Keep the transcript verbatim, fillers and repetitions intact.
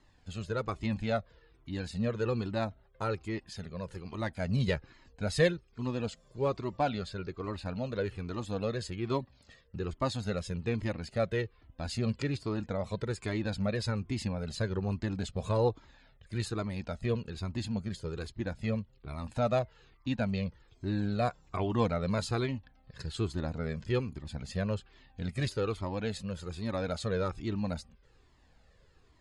Jesús de la Paciencia y el Señor de la Humildad, al que se le conoce como la Cañilla. Tras él, uno de los cuatro palios, el de color salmón de la Virgen de los Dolores, seguido de los pasos de la Sentencia, Rescate, Pasión, Cristo del Trabajo, Tres Caídas, María Santísima del Sacro Monte, el Despojado, el Cristo de la Meditación, el Santísimo Cristo de la Expiración, la Lanzada y también la Aurora. Además salen Jesús de la Redención, de los Salesianos, el Cristo de los Favores, Nuestra Señora de la Soledad y el Monasterio.